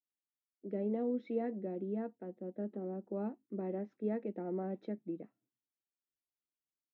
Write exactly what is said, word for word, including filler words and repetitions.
Gai nagusiak garia, patata, tabakoa, barazkiak eta mahatsak dira.